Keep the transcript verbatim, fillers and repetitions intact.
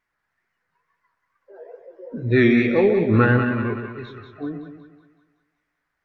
The old man looked disappointed.